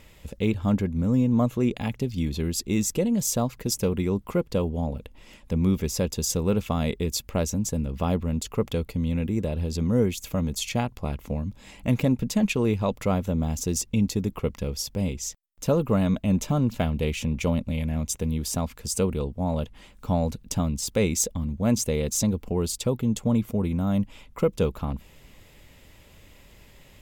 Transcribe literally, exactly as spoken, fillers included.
With eight hundred million monthly active users, is getting a self-custodial crypto wallet. The move is set to solidify its presence in the vibrant crypto community that has emerged from its chat platform and can potentially help drive the masses into the crypto space. Telegram and Ton Foundation jointly announced the new self-custodial wallet called Ton Space on Wednesday at Singapore's Token twenty forty-nine CryptoConf.